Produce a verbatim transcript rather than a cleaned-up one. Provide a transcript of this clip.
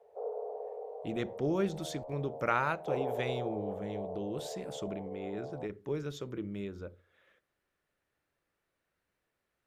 E depois do segundo prato, aí vem o, vem o doce, a sobremesa. Depois da sobremesa,